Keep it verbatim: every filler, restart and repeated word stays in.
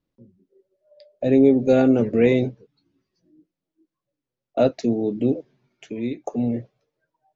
ariwe bwana brian atwood turi kumwe